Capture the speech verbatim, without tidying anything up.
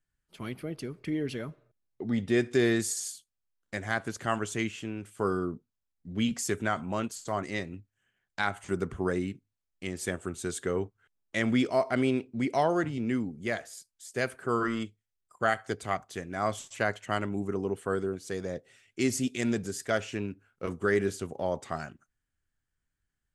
twenty twenty-two, two years ago. We did this and had this conversation for weeks, if not months on end, after the parade in San Francisco. And we, I mean, we already knew, yes, Steph Curry cracked the top ten. Now Shaq's trying to move it a little further and say that, is he in the discussion of greatest of all time?